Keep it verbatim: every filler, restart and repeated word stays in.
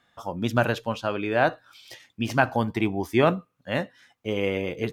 misma responsabilidad, misma contribución, ¿eh? Eh, es,